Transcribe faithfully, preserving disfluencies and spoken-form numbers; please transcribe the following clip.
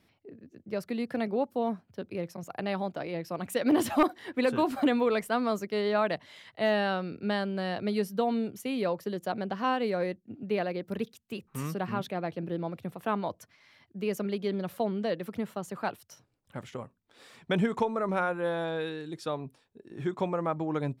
jag skulle ju kunna gå på typ Ericssons, nej jag har inte Ericsson-aktier, men alltså vill jag så. gå på den bolagsstämman så kan jag göra det. Uh, men, men just de ser jag också lite så här, men det här är jag ju delägare på riktigt, mm, så det här mm. ska jag verkligen bry mig om och knuffa framåt. Det som ligger i mina fonder, det får knuffa sig självt. Jag förstår. Men hur kommer de här eh, liksom, hur kommer de här bolagen